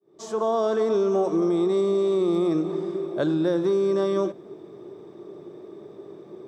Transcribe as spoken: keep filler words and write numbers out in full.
بشرى للمؤمنين الذين يقيمون